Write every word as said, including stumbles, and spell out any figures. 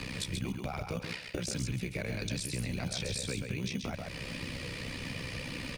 sviluppato per semplificare la gestione e l'accesso ai principali